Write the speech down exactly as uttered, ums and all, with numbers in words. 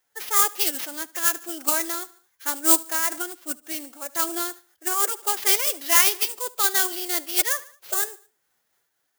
साथीहरूसँग कारपुल गर्न, हाम्रो कार्बन फुटप्रिन्ट घटाउन र अरू कसैलाई ड्राइभिङको तनाउ लिन दिएर सन्